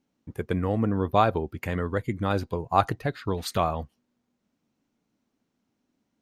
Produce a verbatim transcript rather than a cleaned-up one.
that the Norman Revival became a recognizable architectural style.